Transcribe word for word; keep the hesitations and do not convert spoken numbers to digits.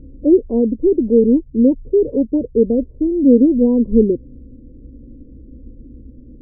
এই অদ্ভুত গরু লক্ষ্মীর ওপর এবার সুন্দরী রাগ হলো।